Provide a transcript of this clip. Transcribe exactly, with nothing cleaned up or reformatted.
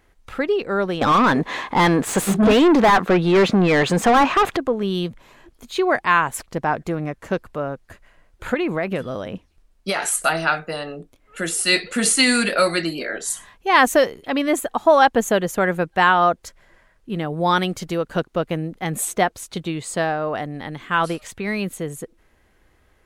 pretty early on and sustained mm-hmm. that for years and years. And so I have to believe that you were asked about doing a cookbook pretty regularly. Yes, I have been pursu- pursued over the years. Yeah. So, I mean, this whole episode is sort of about, you know, wanting to do a cookbook and, and steps to do so and, and how the experience is